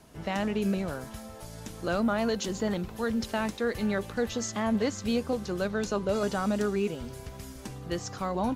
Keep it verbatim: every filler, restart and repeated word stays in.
Vanity mirror. Low mileage is an important factor in your purchase, and this vehicle delivers a low odometer reading. This car won't